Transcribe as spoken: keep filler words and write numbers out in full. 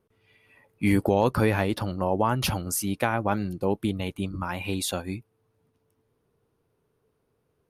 如果佢喺銅鑼灣松士街搵唔到便利店買汽水